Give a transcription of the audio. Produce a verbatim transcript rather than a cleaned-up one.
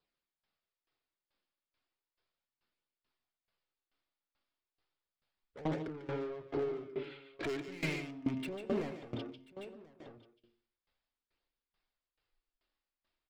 Thế thì chốt là